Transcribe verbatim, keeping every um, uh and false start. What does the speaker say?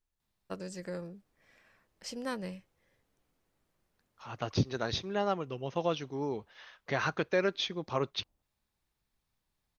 나도 지금 심란해. 아, 나 진짜 난 심란함을 넘어서가지고 그냥 학교 때려치고 바로